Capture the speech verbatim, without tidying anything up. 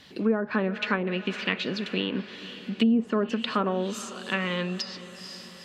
We are kind of trying to make these connections between these sorts of tunnels and